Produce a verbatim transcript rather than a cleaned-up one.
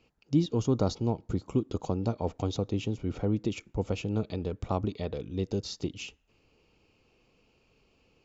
This also does not preclude the conduct of consultations with heritage professionals and the public at a later stage.